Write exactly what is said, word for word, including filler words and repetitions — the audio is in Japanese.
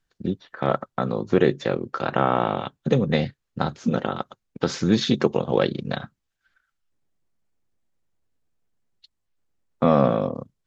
時期か、あの、ずれちゃうから、でもね、夏なら、やっぱ涼しいところの方がいいな。うん。